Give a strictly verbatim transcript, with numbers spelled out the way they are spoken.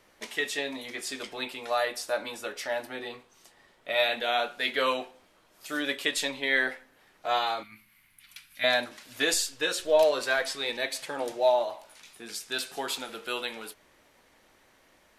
the kitchen. You can see the blinking lights. That means they're transmitting. And uh, they go through the kitchen here. Um, and this, this wall is actually an external wall. This, this portion of the building was